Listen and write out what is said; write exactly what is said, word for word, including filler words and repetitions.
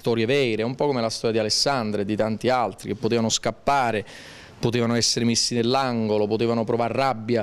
Storie vere, un po' come la storia di Alessandra e di tanti altri che potevano scappare, potevano essere messi nell'angolo, potevano provare rabbia